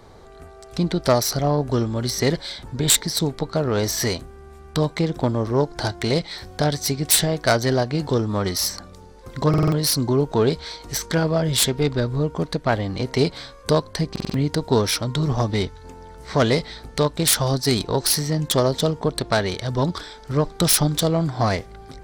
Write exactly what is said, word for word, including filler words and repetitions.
কিন্তু তাছাড়াও গোলমরিচের বেশ কিছু উপকার রয়েছে। ত্বকের কোনো রোগ থাকলে তার চিকিৎসায় কাজে লাগে গোলমরিচ। গোলমরিচ গুঁড়ো করে স্ক্রাবার হিসেবে ব্যবহার করতে পারেন, এতে ত্বক থেকে মৃত কোষ দূর হবে, ফলে ত্বকে সহজেই অক্সিজেন চলাচল করতে পারে এবং রক্ত সঞ্চালন হয়।